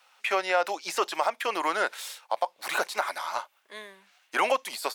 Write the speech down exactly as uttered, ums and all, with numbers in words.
편이야도 있었지만 한편으로는 아, 막 우리 같진 않아. 음. 이런 것도 있었어.